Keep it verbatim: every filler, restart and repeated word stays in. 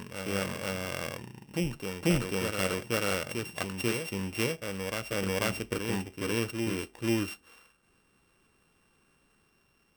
puncte în care oferă acces cinci G în orașe precum București, Cluj,